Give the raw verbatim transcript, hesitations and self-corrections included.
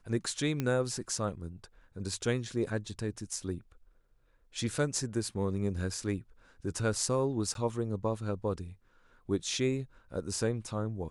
an extreme nervous excitement, and a strangely agitated sleep. She fancied this morning in her sleep that her soul was hovering above her body, which she, at the same time, watched.